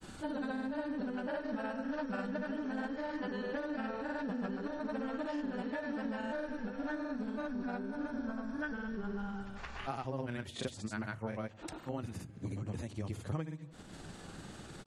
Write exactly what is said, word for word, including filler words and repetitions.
Uh, hello, my name is Justin McElroy. I wanted to thank you all for coming.